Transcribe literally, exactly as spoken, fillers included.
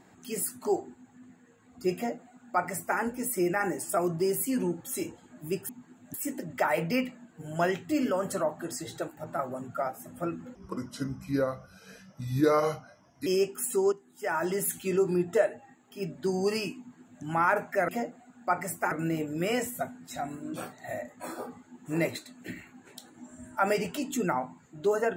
किसको, ठीक है। पाकिस्तान की सेना ने स्वदेशी रूप से विकसित guided multi launch rocket system फतह वन का सफल परीक्षण किया। यह एक सौ चालीस किलोमीटर की दूरी मार कर पाकिस्तान करने में सक्षम है। नेक्स्ट, अमेरिकी चुनाव दो हज़ार